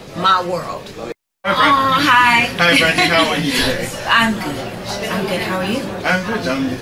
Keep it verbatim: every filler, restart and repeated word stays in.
my world. Hi, Frank. Oh, hi. Hi, Frankie. How are you today? I'm good. I'm good. How are you? I'm good. I'm